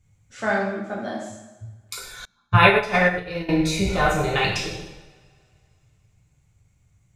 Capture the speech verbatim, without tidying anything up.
from from this? I retired in two thousand nineteen.